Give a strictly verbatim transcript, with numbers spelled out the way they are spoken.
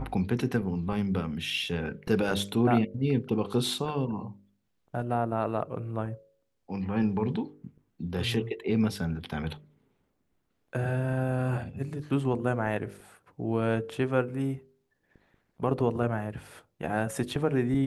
كومبيتيتيف اونلاين بقى، مش بتبقى ستوري لا يعني، بتبقى قصة. لا لا لا اونلاين. اونلاين برضو؟ ده مم. شركة ايه مثلا اللي بتعملها؟ آه اللي تلوز والله ما عارف، وتشيفرلي برضو والله ما عارف يعني. بس تشيفرلي